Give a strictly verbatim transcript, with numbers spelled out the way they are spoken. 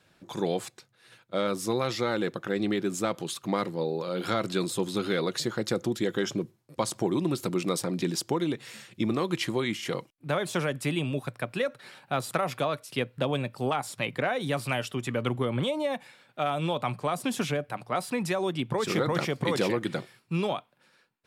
Крофт. Залажали, по крайней мере, запуск Marvel Guardians of the Galaxy, хотя тут я, конечно, поспорю, но мы с тобой же на самом деле спорили, и много чего еще. Давай все же отделим мух от котлет. Страж Галактики — это довольно классная игра, я знаю, что у тебя другое мнение, но там классный сюжет, там классные диалоги и прочее, сюжет, прочее, да, прочее. И диалоги, да. Но